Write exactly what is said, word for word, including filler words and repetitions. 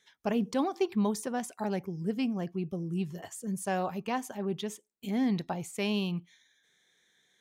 But I don't think most of us are like living like we believe this. And so I guess I would just end by saying,